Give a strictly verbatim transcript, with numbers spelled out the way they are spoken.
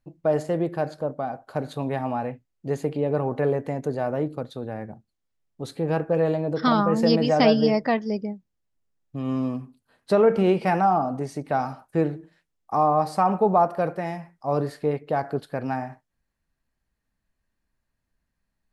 पैसे भी खर्च कर पा खर्च होंगे हमारे। जैसे कि अगर होटल लेते हैं तो ज्यादा ही खर्च हो जाएगा, उसके घर पे रह लेंगे तो कम हाँ पैसे ये में भी ज्यादा सही दे। है, कर लेंगे। हम्म। चलो ठीक है ना दिसिका, फिर आ, शाम को बात करते हैं और इसके क्या कुछ करना है।